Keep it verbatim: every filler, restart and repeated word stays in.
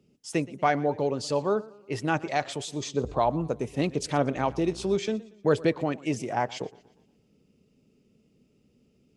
think buy more gold and silver is not the actual solution to the problem that they think. It's kind of an outdated solution, whereas Bitcoin is the actual.